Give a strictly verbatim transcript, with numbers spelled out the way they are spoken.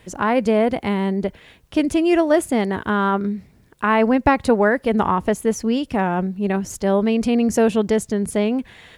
I did and continue to listen. Um, I went back to work in the office this week, um, you know, still maintaining social distancing.